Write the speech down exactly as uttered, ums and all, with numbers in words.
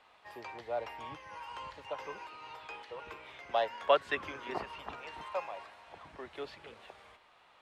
Esse lugar aqui, esses cachorros então, mas pode ser que um dia esse sítio nem exista mais. Porque é o seguinte,